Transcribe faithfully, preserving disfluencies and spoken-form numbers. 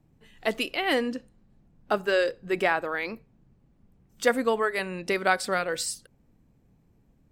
At the end of the, the gathering, Jeffrey Goldberg and David Axelrod are